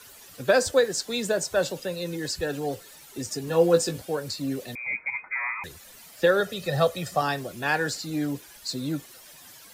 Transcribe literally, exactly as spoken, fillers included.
The best way to squeeze that special thing into your schedule is to know what's important to you. And therapy can help you find what matters to you so you